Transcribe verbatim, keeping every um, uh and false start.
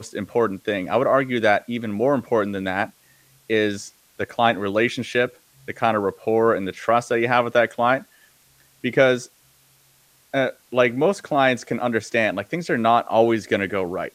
most important thing. I would argue that even more important than that is the client relationship, the kind of rapport and the trust that you have with that client. Because uh, like most clients can understand, like things are not always going to go right.